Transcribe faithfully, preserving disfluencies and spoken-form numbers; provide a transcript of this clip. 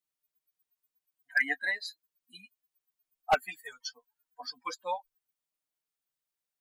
rey e tres y alfil ce ocho. Por supuesto,